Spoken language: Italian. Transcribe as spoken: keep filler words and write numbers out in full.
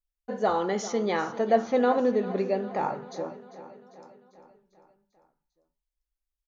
La zona è segnata dal fenomeno del brigantaggio.